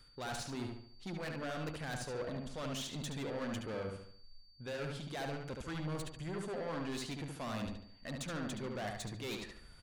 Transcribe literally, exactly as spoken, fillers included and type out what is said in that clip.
Lastly, he went round the castle and plunged into the orange grove. There he gathered the three most beautiful oranges he could find, and turned to go back to the gate.